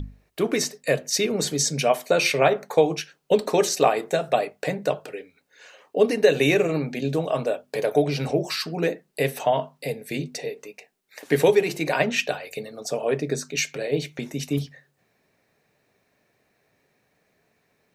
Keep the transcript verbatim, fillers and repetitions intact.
Du bist Erziehungswissenschaftler, Schreibcoach und Kursleiter bei Pentaprim und in der Lehrerinnenbildung an der Pädagogischen Hochschule F H N W tätig. Bevor wir richtig einsteigen in unser heutiges Gespräch, bitte ich dich,